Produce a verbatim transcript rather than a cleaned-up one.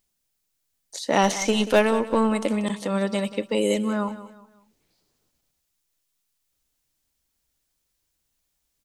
O sea, sí, pero como me terminaste, me lo tienes que pedir de nuevo.